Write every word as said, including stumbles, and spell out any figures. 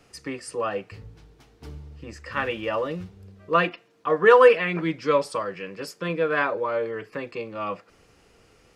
speaks like he's kind of yelling. Like a really angry drill sergeant. Just think of that while you're thinking of